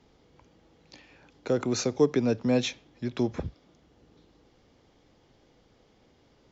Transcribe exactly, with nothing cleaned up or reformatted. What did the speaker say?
как высоко пинать мяч ютуб